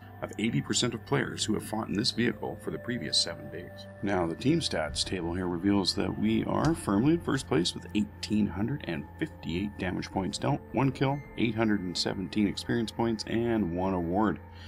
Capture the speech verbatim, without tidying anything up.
of eighty percent of players who have fought in this vehicle for the previous seven days. Now, the team stats table here reveals that we are firmly in first place with one thousand eight hundred fifty-eight damage points dealt, one kill, eight hundred seventeen experience points, and one award.